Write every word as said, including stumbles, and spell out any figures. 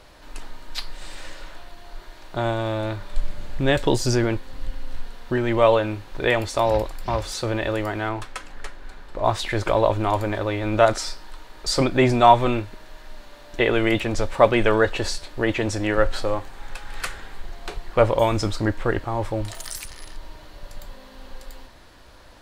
Uh, Naples is doing really well in the almost all of southern Italy right now, but Austria's got a lot of northern Italy, and that's some of these northern Italy regions are probably the richest regions in Europe, so whoever owns them is going to be pretty powerful.